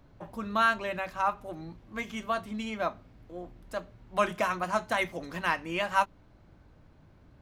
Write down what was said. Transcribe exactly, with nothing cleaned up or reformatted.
ขอบคุณมากเลยนะครับผมไม่คิดว่าที่นี่แบบจะบริการประทับใจผมขนาดนี้ครับ